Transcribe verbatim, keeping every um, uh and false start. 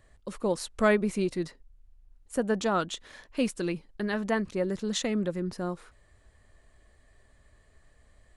"Of course, pray be seated," said the judge, hastily, and evidently a little ashamed of himself.